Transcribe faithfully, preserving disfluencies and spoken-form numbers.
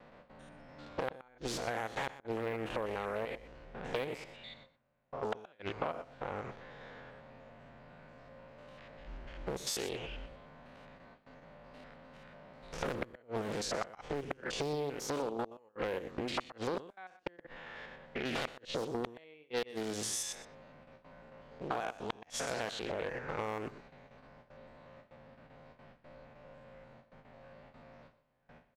I have happy rainfall now, right? Thanks. But, um, let's see. So it's thirteen, it's a little lower, but we should a little faster. So May is less, that's actually better. Um,